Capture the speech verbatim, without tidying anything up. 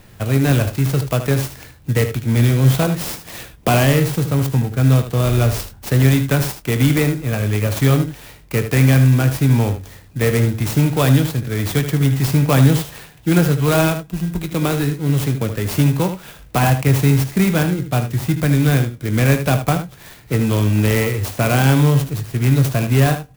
la reina de las fiestas patrias de Epigmenio González. Para esto estamos convocando a todas las señoritas que viven en la delegación, que tengan un máximo de veinticinco años, entre dieciocho y veinticinco años, y una estatura pues, un poquito más de unos cincuenta y cinco, para que se inscriban y participen en una primera etapa en donde estaremos escribiendo hasta el día